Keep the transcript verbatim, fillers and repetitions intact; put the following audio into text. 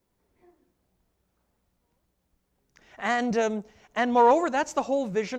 And, um, and moreover, that's the whole vision